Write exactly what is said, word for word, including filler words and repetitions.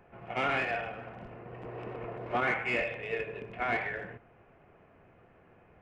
My, uh, my guess is that Tiger